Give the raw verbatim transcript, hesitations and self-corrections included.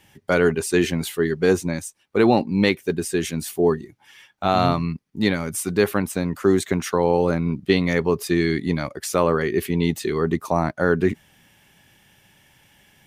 better decisions for your business, but it won't make the decisions for you. Um, you know, it's the difference in cruise control and being able to, you know, accelerate if you need to, or decline or de-